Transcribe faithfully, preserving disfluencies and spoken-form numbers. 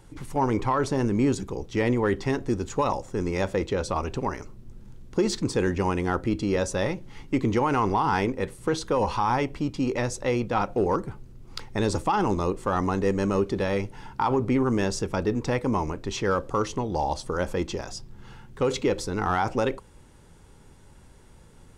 performing Tarzan the Musical January tenth through the twelfth in the F H S Auditorium. Please consider joining our P T S A. You can join online at frisco high p t s a dot org. And as a final note for our Monday memo today, I would be remiss if I didn't take a moment to share a personal loss for F H S. Coach Gibson, our athletic